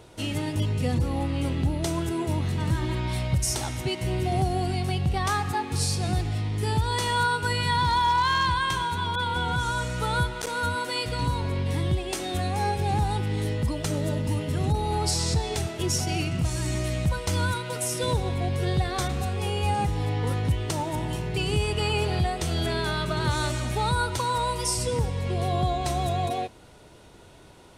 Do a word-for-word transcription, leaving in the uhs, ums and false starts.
Inang ikaw ang lumuluha, pagsapit mo'y may katapusan. Kaya mo yan, pagkamay kong halilangan, gumugulo sa iyong isipan. Mga pagsubok lamang yan, huwag mong itigil ang laban, huwag mong isuko.